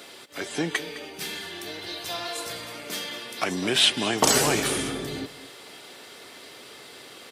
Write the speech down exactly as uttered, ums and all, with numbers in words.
I think I miss my wife.